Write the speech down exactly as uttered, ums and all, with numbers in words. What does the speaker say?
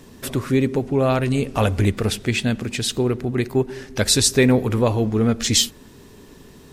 v tu chvíli populární, ale byly prospěšné pro Českou republiku, tak se stejnou odvahou budeme přistupovat